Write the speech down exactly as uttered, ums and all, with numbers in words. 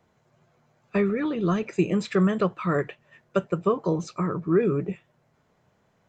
I really like the instrumental part, but the vocals are rude.